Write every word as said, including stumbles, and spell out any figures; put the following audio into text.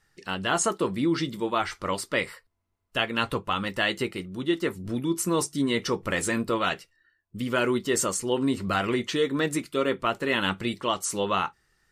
a dá sa to využiť vo váš prospech. Tak na to pamätajte, keď budete v budúcnosti niečo prezentovať. Vyvarujte sa slovných barličiek, medzi ktoré patria napríklad slová